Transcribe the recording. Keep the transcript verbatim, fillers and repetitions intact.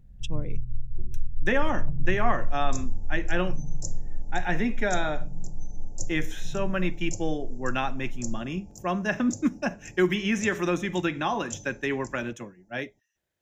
Tory. They are. They are. Um, I, I don't. I, I think uh, if so many people were not making money from them, it would be easier for those people to acknowledge that they were predatory, right?